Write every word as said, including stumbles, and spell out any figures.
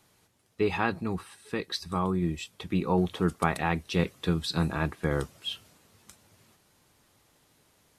They had no fixed values to be altered by adjectives and adverbs.